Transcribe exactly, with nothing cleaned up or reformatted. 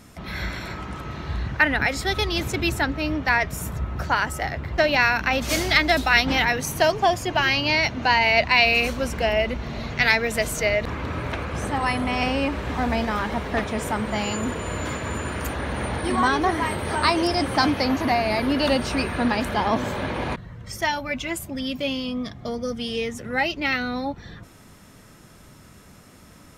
I don't know, I just feel like it needs to be something that's classic. So yeah, I didn't end up buying it. I was so close to buying it, but I was good and I resisted. So I may or may not have purchased something. You Mama, I needed something today. I needed a treat for myself. So we're just leaving Ogilvy's right now.